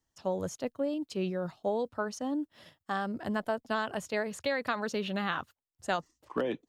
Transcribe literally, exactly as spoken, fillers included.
holistically to your whole person, um, and that that's not a scary, scary conversation to have. So great.